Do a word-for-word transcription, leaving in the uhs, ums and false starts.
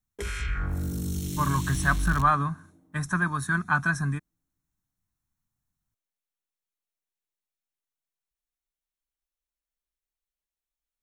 Por lo que se ha observado, esta devoción ha trascendido